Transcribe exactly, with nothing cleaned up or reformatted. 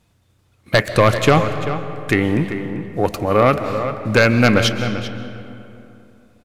Megtartja, tény, ott marad, de nem esik.